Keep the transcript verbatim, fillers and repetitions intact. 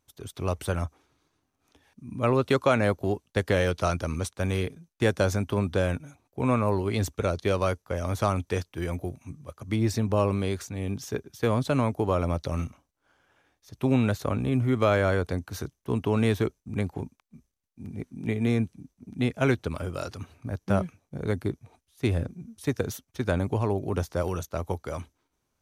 just lapsena. Mä luulen, että jokainen joku tekee jotain tämmöistä, niin tietää sen tunteen, kun on ollut inspiraatio vaikka ja on saanut tehtyä jonkun vaikka biisin valmiiksi, niin se, se on se noin kuvailematon. Se tunne, se on niin hyvä ja jotenkin se tuntuu niin, niin, kuin, niin, niin, niin älyttömän hyvältä, että mm. jotenkin siihen, sitä, sitä niin kuin haluaa uudestaan ja uudestaan kokea.